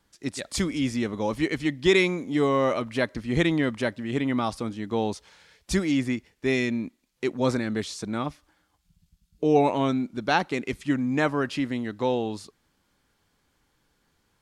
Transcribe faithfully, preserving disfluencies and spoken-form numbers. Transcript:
it's yeah. too easy of a goal. If you're, if you're getting your objective, you're hitting your objective, you're hitting your milestones and your goals too easy, then it wasn't ambitious enough. Or on the back end, if you're never achieving your goals